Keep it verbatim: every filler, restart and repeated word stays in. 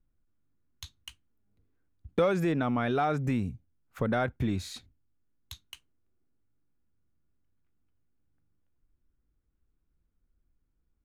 Thursday na my last day for dat place.